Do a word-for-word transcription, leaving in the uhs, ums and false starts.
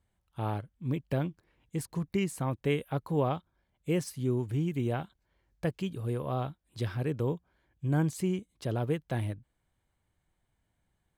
ᱟᱨ ᱢᱤᱫᱴᱟᱝ ᱥᱠᱩᱴᱤ ᱥᱟᱣᱛᱮ ᱟᱠᱚᱣᱟᱜ ᱮᱥ ᱤᱭᱩ ᱵᱷᱤ ᱨᱮᱭᱟᱜ ᱛᱟᱹᱠᱤᱡ ᱦᱳᱭᱳᱜᱼᱟ ᱡᱟᱦᱟᱸ ᱨᱮᱫᱚ ᱱᱟᱱᱥᱤ ᱪᱟᱞᱟᱣᱮᱫ ᱛᱟᱦᱮᱸᱫ ᱾